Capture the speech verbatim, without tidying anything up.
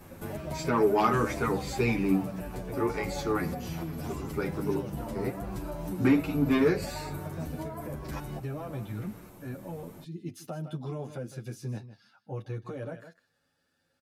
sterile water or sterile saline through a syringe. So inflatable, okay? Making this. Devam ediyorum. E, o It's Time to Grow felsefesini ortaya koyarak